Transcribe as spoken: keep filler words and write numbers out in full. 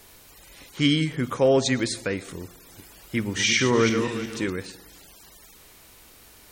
He who calls you is faithful. He will surely do it.